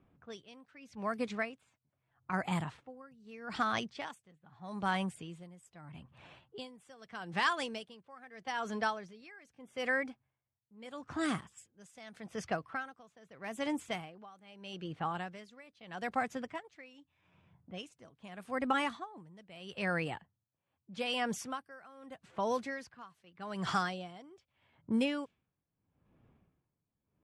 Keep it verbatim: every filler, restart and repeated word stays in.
Increased mortgage rates are at a four-year high just as the home buying season is starting. In Silicon Valley, making four hundred thousand dollars a year is considered middle class. The San Francisco Chronicle says that residents say while they may be thought of as rich in other parts of the country, they still can't afford to buy a home in the Bay Area. J M. Smucker owned Folgers Coffee, going high-end. New